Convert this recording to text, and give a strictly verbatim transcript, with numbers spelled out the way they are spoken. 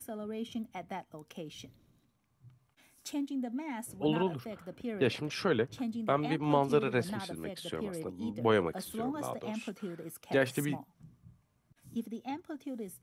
acceleration at that location. Changing the mass will not affect the period. Ya şimdi şöyle, ben bir manzara resmi çizmek istiyorum aslında, boyamak istiyorum daha doğrusu. Ya işte bir